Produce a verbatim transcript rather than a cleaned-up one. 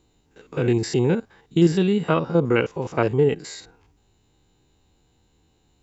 A budding singer easily held her breath for five minutes